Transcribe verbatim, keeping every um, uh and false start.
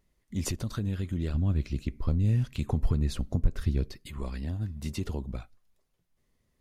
Il s'est entraîné régulièrement avec l'équipe première qui comprenait son compatriote ivoirien Didier Drogba.